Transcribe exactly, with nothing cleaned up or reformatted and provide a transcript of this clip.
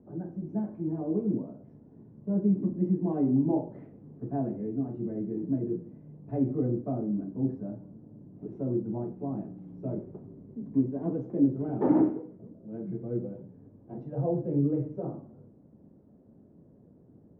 And that's exactly how a wing works. So I think this is my mock propeller here. It's not actually very good. It's made of paper and foam and balsa, but so is the Wright Flyer. So as I spin this around, I don't trip over, actually the whole thing lifts up.